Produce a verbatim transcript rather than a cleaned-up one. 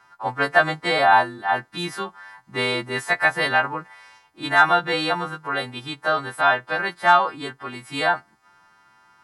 completamente al, al piso de, de esta casa del árbol, y nada más veíamos por la indijita donde estaba el perro echado y el policía